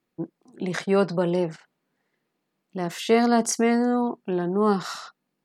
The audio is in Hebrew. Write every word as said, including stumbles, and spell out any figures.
לחיות בלב. לאפשר לעצמנו לנוח